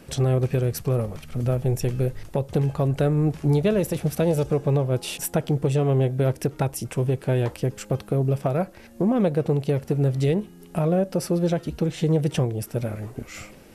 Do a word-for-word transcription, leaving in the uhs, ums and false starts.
zaczynają dopiero eksplorować, prawda? Więc jakby pod tym kątem niewiele jesteśmy w stanie zaproponować z takim poziomem jakby akceptacji człowieka, jak, jak w przypadku eublafara, bo mamy gatunki aktywne w dzień, ale to są zwierzaki, których się nie wyciągnie z terrarium już.